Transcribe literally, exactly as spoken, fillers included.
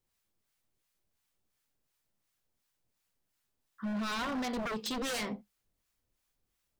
हाँ, मैंने बेची भी है।